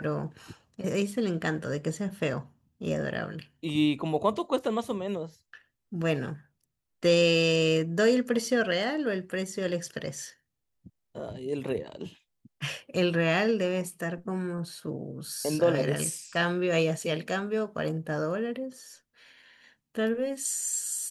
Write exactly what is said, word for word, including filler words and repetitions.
pero e- ahí es el encanto de que sea feo y adorable. ¿Y como cuánto cuesta más o menos? Bueno, ¿te doy el precio real o el precio del express? Ay, el real. El real debe estar como En sus, a ver, al dólares. cambio, ahí hacia el cambio, cuarenta dólares, tal vez.